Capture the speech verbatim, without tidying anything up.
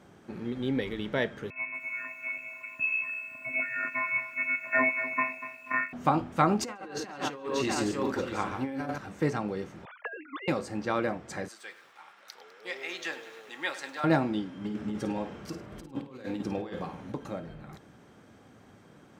你你每个礼拜房房价的下修其实不可怕，因为它非常微幅，没有成交量才是最可怕的。因为 agent 你没有成交量，你你你怎么这这么多人你怎么喂饱？不可能啊！